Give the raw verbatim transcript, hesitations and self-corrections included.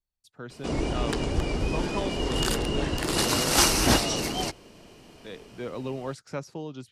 person. Um, phone calls were uh, they, they're a little more successful just